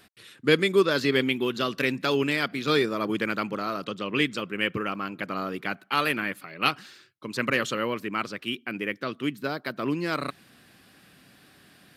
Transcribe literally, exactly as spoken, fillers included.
Benvingudes i benvinguts al trenta-unè episodi de la vuitena temporada de Tots al Blitz, el primer programa en català dedicat a l'N F L. Com sempre, ja ho sabeu, els dimarts aquí en directe al Twitch de Catalunya